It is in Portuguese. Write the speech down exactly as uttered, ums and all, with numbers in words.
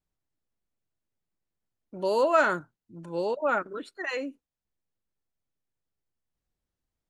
Boa, boa, gostei.